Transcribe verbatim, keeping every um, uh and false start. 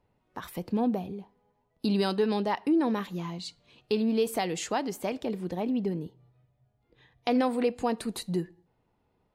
parfaitement belle. Il lui en demanda une en mariage et lui laissa le choix de celle qu'elle voudrait lui donner. Elle n'en voulait point toutes deux.